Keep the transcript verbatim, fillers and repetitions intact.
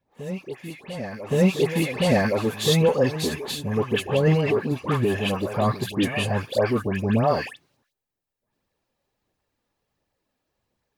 Think if you can of Think if you can of a single instance in which a plainly written provision of the Constitution has ever been denied.